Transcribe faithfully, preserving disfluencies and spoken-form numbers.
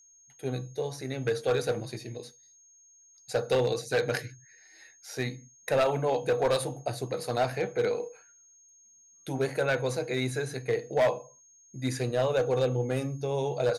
Todos tienen vestuarios hermosísimos. O sea, todos. O sea, sí, cada uno de acuerdo a su, a su personaje, pero tú ves cada cosa que dices es que, wow, diseñado de acuerdo al momento, a la